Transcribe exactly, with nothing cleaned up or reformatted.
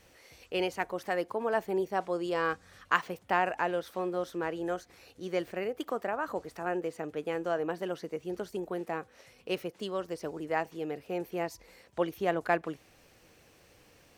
en esa costa, de cómo la ceniza podía afectar a los fondos marinos y del frenético trabajo que estaban desempeñando, además de los setecientos cincuenta efectivos de seguridad y emergencias, policía local, policía